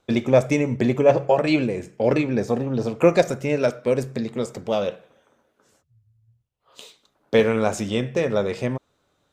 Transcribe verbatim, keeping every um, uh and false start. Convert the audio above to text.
Películas, tienen películas horribles, horribles, horribles. Creo que hasta tienen las peores películas que pueda haber. Pero en la siguiente, en la de Gemma.